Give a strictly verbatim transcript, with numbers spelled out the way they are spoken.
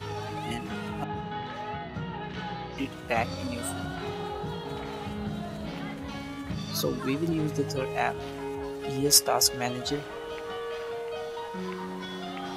and uh, it back in your phone. So we will use the third app, E S Task Manager.